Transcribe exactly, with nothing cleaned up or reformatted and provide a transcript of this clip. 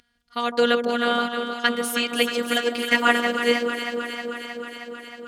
ஆட்டோல போனா அந்த சீட்ல இவ்வளவு கிட்ட வட